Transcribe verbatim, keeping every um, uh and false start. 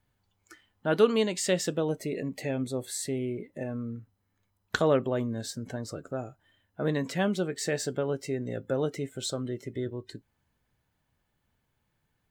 Now, I don't mean accessibility in terms of, say, um, colour blindness and things like that. I mean, in terms of accessibility and the ability for somebody to be able to